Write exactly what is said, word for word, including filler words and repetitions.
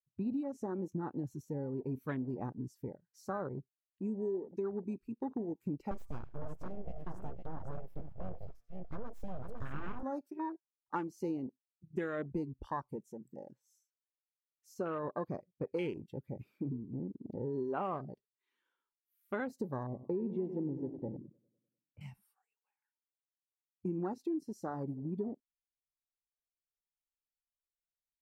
B D S M is not necessarily a friendly atmosphere. Sorry. You will, there will be people who will contest that. I'm not saying I like that. I'm saying there are big pockets of this. So, okay, but age, okay. Lord. First of all, ageism is a thing everywhere. In Western society, we don't